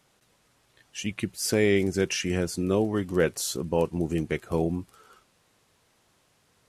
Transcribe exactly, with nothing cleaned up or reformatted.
She keeps saying that she has no regrets about moving back home.